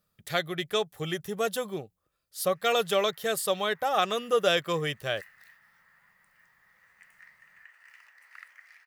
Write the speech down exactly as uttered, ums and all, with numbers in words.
ପିଠାଗୁଡ଼ିକ ଫୁଲିଥିବା ଯୋଗୁଁ ସକାଳ ଜଳଖିଆ ସମୟଟା ଆନନ୍ଦଦାୟକ ହୋଇଥାଏ।